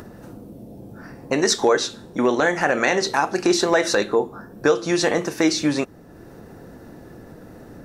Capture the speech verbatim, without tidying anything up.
In this course, you will learn how to manage application lifecycle, build user interface using